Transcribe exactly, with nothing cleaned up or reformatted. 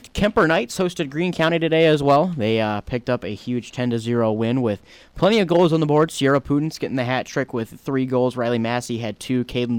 Kemper Knights hosted Greene County today as well. They uh, picked up a huge ten to zero win with plenty of goals on the board. Sierra Pudens getting the hat trick with three goals. Riley Massey had two. Caden